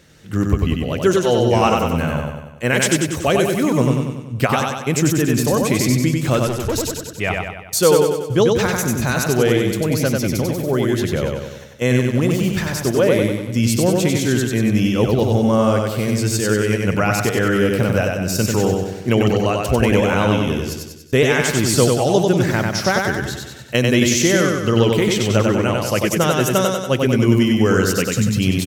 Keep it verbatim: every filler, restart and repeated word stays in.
group of people. Like, there's a lot of them now. And actually, quite a few of them got interested in storm chasing because of Twister. Yeah. So, Bill Paxton passed away in twenty seventeen, only four years ago. And when he passed away, the storm chasers in the Oklahoma, Kansas area, Nebraska area, kind of that in the central, you know, where the Tornado Alley is, they actually, so all of them have trackers. And they share their location with everyone else. Like, it's not, it's not like in the movie where it's like two teams